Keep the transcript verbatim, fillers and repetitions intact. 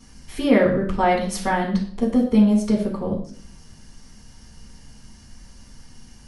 "Fear," replied his friend, "that the thing is difficult."